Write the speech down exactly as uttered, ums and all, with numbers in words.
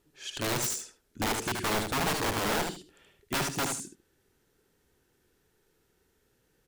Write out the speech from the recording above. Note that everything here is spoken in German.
Stress letztlich für uns Bereich ist es